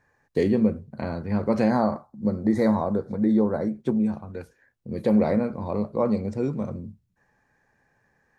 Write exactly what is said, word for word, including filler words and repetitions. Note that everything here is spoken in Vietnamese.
chỉ cho mình, à, thì họ có thể họ, mình đi theo họ được, mình đi vô rẫy chung với họ được. Mà trong rẫy nó họ có những cái thứ mà